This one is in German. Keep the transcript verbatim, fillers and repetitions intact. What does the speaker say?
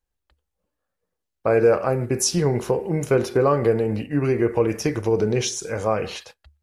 Bei der Einbeziehung von Umweltbelangen in die übrige Politik wurde nichts erreicht.